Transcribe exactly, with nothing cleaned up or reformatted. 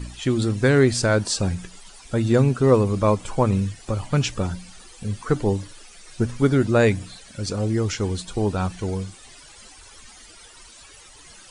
She was a very sad sight, a young girl of about twenty, but hunchbacked and crippled, with withered legs, as Alyosha was told afterward.